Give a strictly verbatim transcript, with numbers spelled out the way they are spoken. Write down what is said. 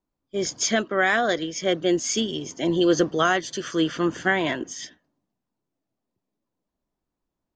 His temporalities had been seized and he was obliged to flee from France.